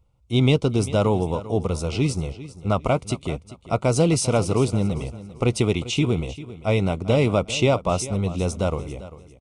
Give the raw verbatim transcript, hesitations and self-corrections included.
И методы здорового образа жизни на практике оказались разрозненными, противоречивыми, а иногда и вообще опасными для здоровья.